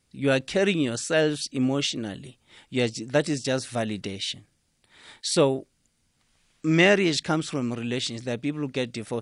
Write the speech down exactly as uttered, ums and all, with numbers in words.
You are carrying yourselves emotionally. You are, that is just validation. So marriage comes from relations. There are people who get divorced.